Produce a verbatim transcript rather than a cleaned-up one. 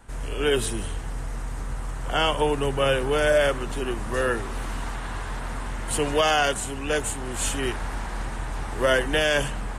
Listen, I don't owe nobody. What happened to the verb? Some wise, some Lexus shit right now.